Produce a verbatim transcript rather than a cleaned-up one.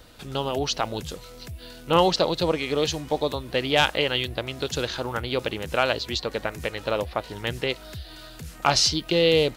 no me gusta mucho. No me gusta mucho porque creo que es un poco tontería en Ayuntamiento ocho dejar un anillo perimetral. Habéis visto que tan penetrado fácilmente. Así que